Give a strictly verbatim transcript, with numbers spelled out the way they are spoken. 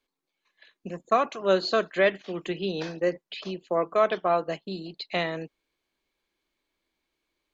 The thought was so dreadful to him that he forgot about the heat, and